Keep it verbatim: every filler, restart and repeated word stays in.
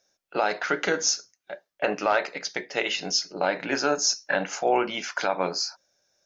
like crickets, and like expectations, like lizards and fall-leaf clovers.